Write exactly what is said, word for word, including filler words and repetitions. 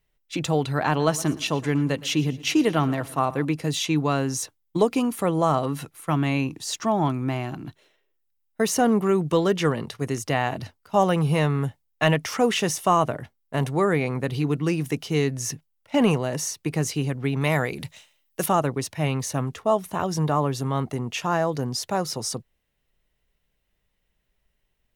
She told her adolescent children that she had cheated on their father because she was looking for love from a strong man. Her son grew belligerent with his dad, calling him an atrocious father and worrying that he would leave the kids penniless because he had remarried. The father was paying some twelve thousand dollars a month in child and spousal support.